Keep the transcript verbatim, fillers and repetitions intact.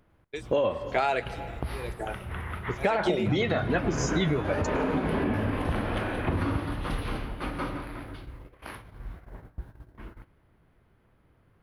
Pô, cara, que cara. Os caras combinam? Não é possível, velho.